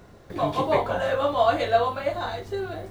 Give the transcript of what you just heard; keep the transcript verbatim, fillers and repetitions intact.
หมอก็บอกกันเลยว่าหมอเห็นแล้วว่าไม่หายใช่ไหม